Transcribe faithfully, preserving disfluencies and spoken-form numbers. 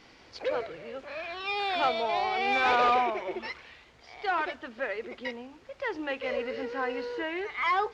It's troubling you. Come on now. Start at the very beginning. It doesn't make any difference how you say it.